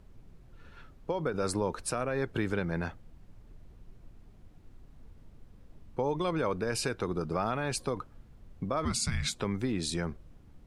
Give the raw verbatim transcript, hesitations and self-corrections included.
Pobjeda zlog cara je privremena. Poglavlja od desetog do dvanaestog bave se istom vizijom.